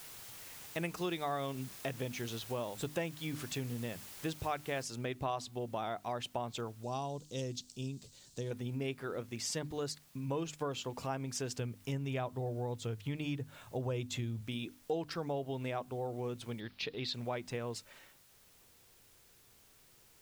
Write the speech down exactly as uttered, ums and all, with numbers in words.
and including our own adventures as well. So thank you for tuning in. This podcast is made possible by our sponsor, Wild Edge Incorporated. They are the maker of the simplest, most versatile climbing system in the outdoor world. So if you need a way to be ultra mobile in the outdoor woods when you're chasing whitetails,